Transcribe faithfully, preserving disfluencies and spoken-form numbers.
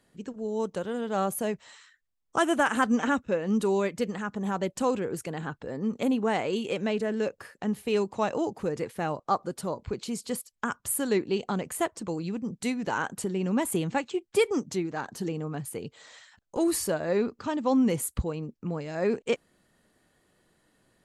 the ward, da da da da. So either that hadn't happened or it didn't happen how they'd told her it was going to happen. Anyway, it made her look and feel quite awkward, it felt, up the top, which is just absolutely unacceptable. You wouldn't do that to Lionel Messi. In fact, you didn't do that to Lionel Messi. Also, kind of on this point, Moyo, it